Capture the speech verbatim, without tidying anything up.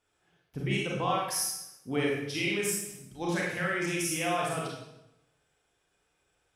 To beat the Bucks with Jameis, looks like carrying his A C L. I saw